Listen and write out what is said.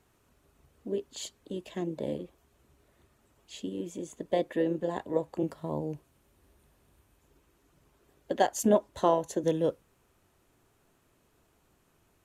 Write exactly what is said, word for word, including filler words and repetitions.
which you can do. She uses the bedroom black rock and coal, but that's not part of the look.